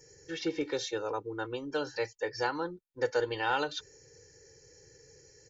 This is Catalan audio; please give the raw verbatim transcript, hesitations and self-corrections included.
La justificació de l'abonament dels drets d'examen determinarà l'exclusió.